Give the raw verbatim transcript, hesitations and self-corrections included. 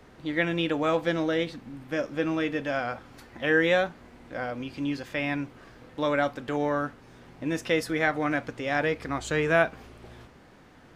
You're going to need a well ventilated, ventilated uh, area. Um, you can use a fan, blow it out the door. In this case we have one up at the attic, and I'll show you that.